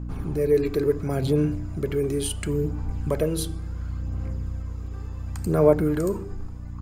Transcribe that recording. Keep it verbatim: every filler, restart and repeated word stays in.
there is a little bit margin between these two buttons. Now what we'll do,